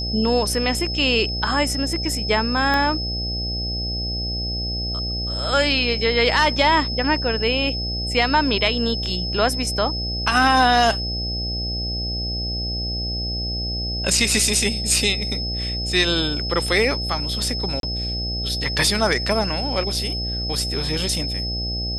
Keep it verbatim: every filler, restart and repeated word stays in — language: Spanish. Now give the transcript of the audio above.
No, se me hace que, ay, se me hace que se llama, ay, ya, ya, ya, ah, ya, ya me acordé. Se llama Mirai Nikki. ¿Lo has visto? Ah, sí, sí, sí, sí, sí. Sí, el, pero fue famoso hace como, pues, ya casi una década, ¿no? O algo así. O si, o si es reciente.